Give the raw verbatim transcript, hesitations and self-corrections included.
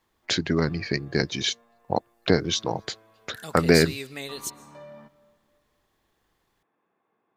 to do anything. They're just, well, they're just not. Okay, and then, so you've made it.